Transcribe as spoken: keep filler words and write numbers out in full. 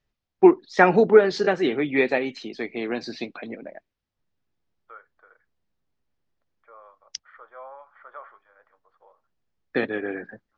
不相互不认识，但是也会约在一起，所以可以认识新朋友那样。对对，这社交社交属性还挺不错的。对对对对对。